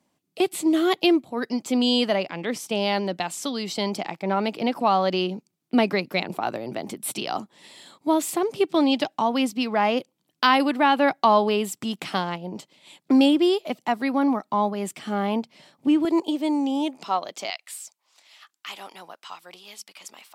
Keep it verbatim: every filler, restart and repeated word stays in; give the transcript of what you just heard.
It's not important to me that I understand the best solution to economic inequality. My great-grandfather invented steel. While some people need to always be right, I would rather always be kind. Maybe if everyone were always kind, we wouldn't even need politics. I don't know what poverty is because my